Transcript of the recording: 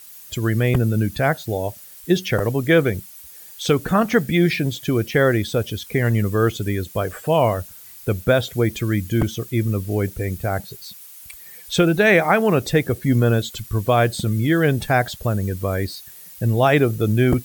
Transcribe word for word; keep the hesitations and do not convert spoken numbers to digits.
to remain in the new tax law is charitable giving. So contributions to a charity such as Cairn University is by far the best way to reduce or even avoid paying taxes. So today I want to take a few minutes to provide some year-end tax planning advice in light of the new